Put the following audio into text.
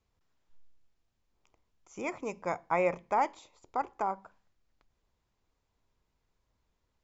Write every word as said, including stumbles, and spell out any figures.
техника аиртач спартак